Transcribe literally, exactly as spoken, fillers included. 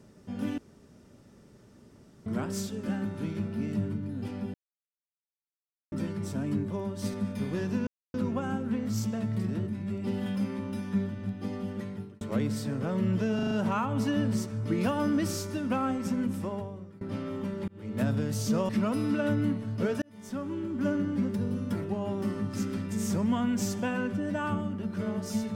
Grass should I begin? The signpost where the wild respected me. Twice around the houses we all missed the rise and fall. We never saw crumbling or the tumbling of the walls. Someone spelled it out across